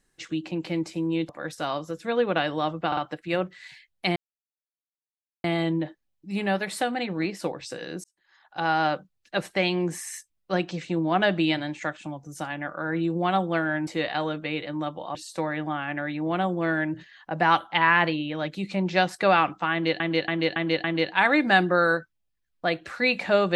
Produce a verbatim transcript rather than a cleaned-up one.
we can continue to ourselves. That's really what I love about the field. And, and, you know, there's so many resources uh, of things, like if you want to be an instructional designer, or you want to learn to elevate and level up storyline, or you want to learn about Addy, like you can just go out and find it. Find it, find it, find it, find it. I remember like pre-COVID,